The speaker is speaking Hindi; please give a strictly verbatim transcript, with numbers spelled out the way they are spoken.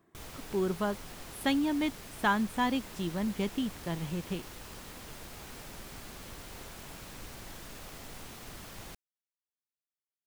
पूर्वक संयमित सांसारिक जीवन व्यतीत कर रहे थे।